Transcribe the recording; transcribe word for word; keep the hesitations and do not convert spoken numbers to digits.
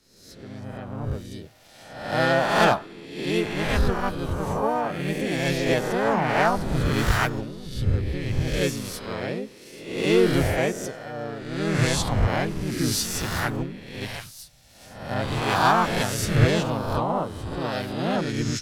Euh, alors, les photographes d'autrefois mettaient des navigateurs en l'air pour les dragons, qui meublaient les montagnes disparées, et de fait, euh, le voyage temporel comptait aussi ces dragons et les cartes. Euh, il est rare car ces voyages dans le temps, surtout dans l'avenir, ne débouchent